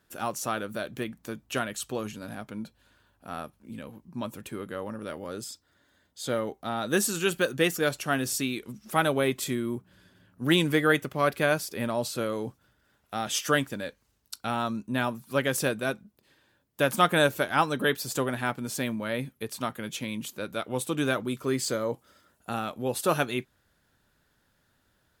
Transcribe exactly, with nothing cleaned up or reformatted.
outside of that big, the giant explosion that happened, uh, you know, a month or two ago, whenever that was. So uh, this is just basically us trying to see, find a way to reinvigorate the podcast and also uh, strengthen it. Um, now, like I said, that that's not going to affect, Out in the Grapes is still going to happen the same way. It's not going to change that, that we'll still do that weekly. So uh, we'll still have a,